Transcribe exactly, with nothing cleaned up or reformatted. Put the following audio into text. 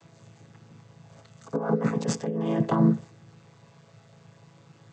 Ладно, хоть остальные там.